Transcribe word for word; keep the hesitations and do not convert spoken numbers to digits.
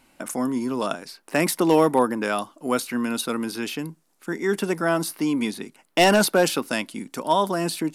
that form you utilize. Thanks to Laura Borgendale, a Western Minnesota musician, for Ear to the Ground's theme music. And a special thank you to all of Lancaster